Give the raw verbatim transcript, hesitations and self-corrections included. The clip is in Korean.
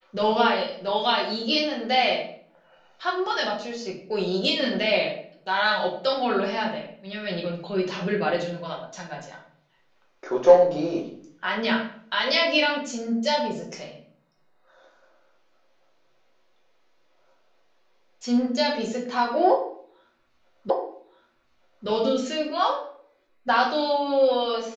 너가, 너가 이기는데, 한 번에 맞출 수 있고, 이기는데, 나랑 없던 걸로 해야 돼. 왜냐면 이건 거의 답을 말해주는 거나 마찬가지야. 교정기. 아니야. 안약이랑 진짜 비슷해. 진짜 비슷하고, 너, 너도 쓰고, 나도